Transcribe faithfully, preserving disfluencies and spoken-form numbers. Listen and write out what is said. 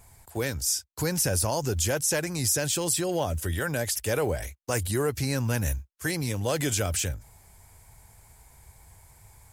Quince. Quince has all the jet-setting essentials you'll want for your next getaway, like European linen, premium luggage option,